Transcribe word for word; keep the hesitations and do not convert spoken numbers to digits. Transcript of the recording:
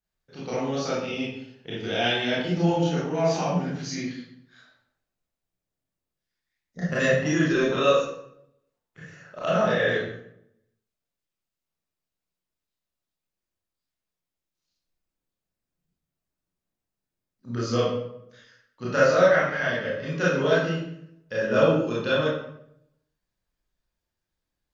أنتم بتعملوا مثلًا إيه، الف يعني أكيد هو مش هيكون أصعب من الفسيخ. أكيد مش هيكون أصعب. آه يعني بالضبط. كنت هاسألك عن حاجة، أنت دلوقتي آآ لو قدّامك